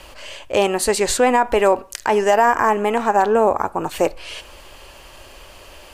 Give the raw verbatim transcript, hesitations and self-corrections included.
Eh, no sé si os suena, pero ayudará al menos a darlo a conocer.